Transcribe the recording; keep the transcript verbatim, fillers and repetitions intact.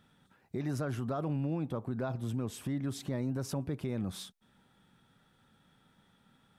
Eles ajudaram muito a cuidar dos meus filhos que ainda são pequenos.